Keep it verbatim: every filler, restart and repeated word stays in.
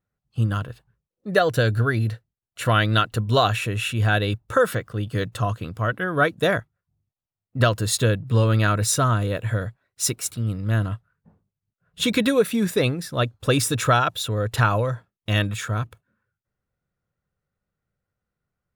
He nodded. Delta agreed, trying not to blush as she had a perfectly good talking partner right there. Delta stood, blowing out a sigh at her sixteen mana. She could do a few things, like place the traps or a tower and a trap.